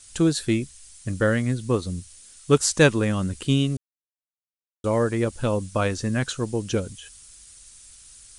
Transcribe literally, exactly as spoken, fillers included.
to his feet, and baring his bosom, looked steadily on the keen gaze already upheld by his inexorable judge.